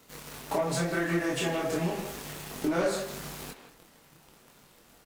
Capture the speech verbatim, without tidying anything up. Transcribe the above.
concentrated H N O three plus